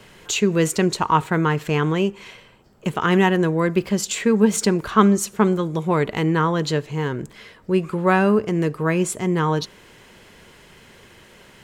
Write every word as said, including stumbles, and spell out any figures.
true wisdom to offer my family if I'm not in the Word, because true wisdom comes from the Lord and knowledge of Him. We grow in the grace and knowledge